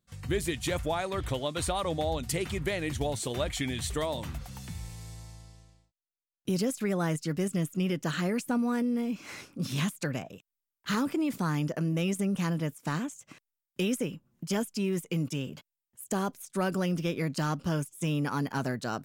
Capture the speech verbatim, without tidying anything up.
Visit Jeff Weiler Columbus Auto Mall and take advantage while selection is strong. You just realized your business needed to hire someone yesterday. How can you find amazing candidates fast? Easy. Just use Indeed. Stop struggling to get your job post seen on other job